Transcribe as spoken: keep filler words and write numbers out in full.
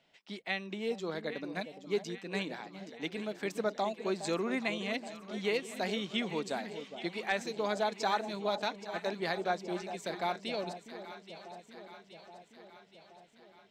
कि एनडीए जो है गठबंधन ये जीत नहीं रहा है। लेकिन मैं फिर से बताऊं, कोई जरूरी नहीं है कि ये सही ही हो जाए, क्योंकि ऐसे दो हज़ार चार में हुआ था, अटल बिहारी वाजपेयी जी की सरकार थी और